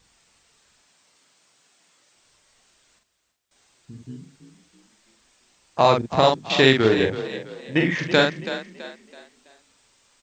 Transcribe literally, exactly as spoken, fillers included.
Hı hı. Abi tam şey böyle, ne üşüten